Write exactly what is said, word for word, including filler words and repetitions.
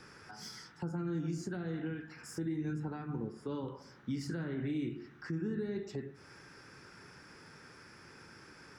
사사는 이스라엘을 다스리는 사람으로서 이스라엘이 그들의 죄